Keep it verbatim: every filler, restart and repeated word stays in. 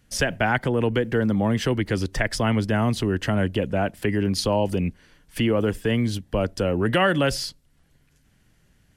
set back a little bit during the morning show because the text line was down, so we were trying to get that figured and solved and a few other things. But uh, regardless,